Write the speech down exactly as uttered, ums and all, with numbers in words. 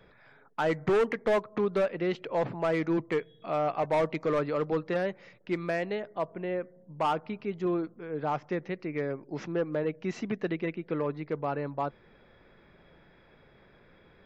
I don't talk to the rest of my route uh, about ecology। और बोलते हैं कि मैंने अपने बाकी के जो रास्ते थे, ठीक है, उसमें मैंने किसी भी तरीके की इकोलॉजी के बारे में बात